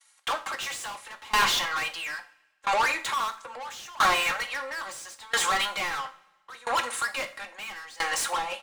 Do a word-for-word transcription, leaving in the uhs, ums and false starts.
Don't put yourself in a passion, my dear. The more you talk, the more sure I am that your nervous system is running down, or you wouldn't forget good manners in this way.